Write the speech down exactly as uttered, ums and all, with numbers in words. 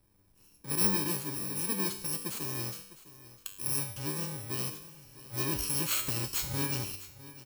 All of those purposes are dealing with the high stakes movie.